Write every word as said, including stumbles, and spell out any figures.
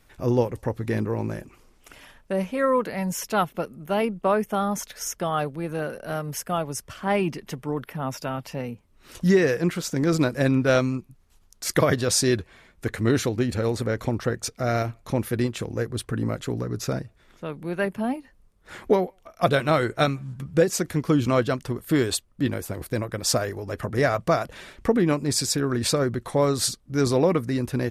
a lot of propaganda on that. The Herald and Stuff, but they both asked Sky whether um, Sky was paid to broadcast R T. Yeah, interesting, isn't it? And um, Sky just said the commercial details of our contracts are confidential. That was pretty much all they would say. So were they paid? Well, I don't know. Um, that's the conclusion I jumped to at first. You know, so if they're not going to say, well, they probably are, but probably not necessarily so, because there's a lot of the international